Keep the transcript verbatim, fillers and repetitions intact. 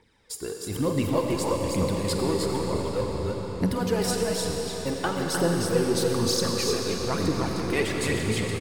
if not the hottest topic in today's course, and to address and understand various conceptual and practical applications